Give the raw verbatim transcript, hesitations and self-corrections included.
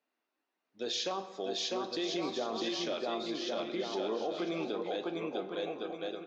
The shop folks were taking down the shutters. People were opening the opening the